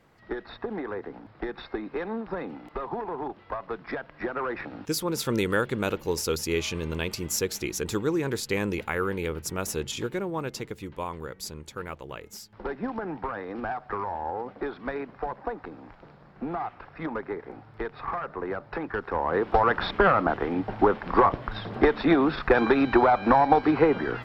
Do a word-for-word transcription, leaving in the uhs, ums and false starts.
It's stimulating. It's the in thing, the hula hoop of the jet generation. This one is from the American Medical Association in the nineteen sixties, and to really understand the irony of its message, you're going to want to take a few bong rips and turn out the lights. The human brain, after all, is made for thinking, not fumigating. It's hardly a tinker toy for experimenting with drugs. Its use can lead to abnormal behavior.